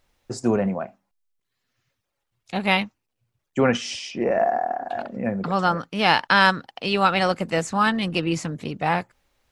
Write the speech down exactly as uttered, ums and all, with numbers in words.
let's do it anyway. Okay. Do you want to sh- yeah, you know, hold on? Yeah. Um, you want me to look at this one and give you some feedback?